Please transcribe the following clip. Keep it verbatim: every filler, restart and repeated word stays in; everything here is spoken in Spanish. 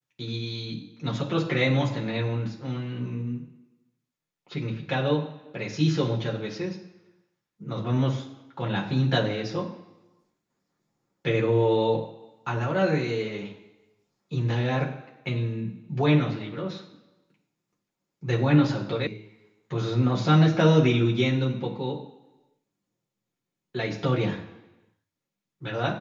y nosotros creemos tener un, un significado preciso muchas veces, nos vamos con la finta de eso, pero a la hora de indagar en buenos libros, de buenos autores, pues nos han estado diluyendo un poco la historia, ¿verdad?